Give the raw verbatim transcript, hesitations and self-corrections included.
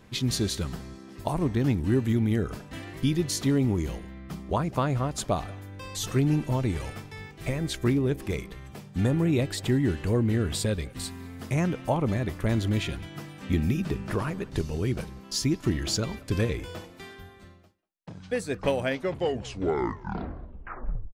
system, auto-dimming rearview mirror, heated steering wheel, Wi-Fi hotspot, streaming audio, hands-free liftgate, memory exterior door mirror settings, and automatic transmission. You need to drive it to believe it. See it for yourself today. Visit Pohanka Volkswagen.